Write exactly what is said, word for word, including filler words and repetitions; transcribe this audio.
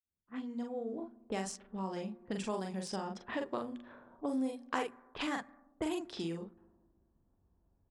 I know, gasped Polly, controlling her sobs. I won't. Only I can't thank you.